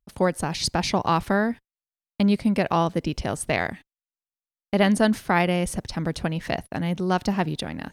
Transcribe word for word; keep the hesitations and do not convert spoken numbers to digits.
forward slash special offer, and you can get all the details there. It ends on Friday, September twenty-fifth, and I'd love to have you join us.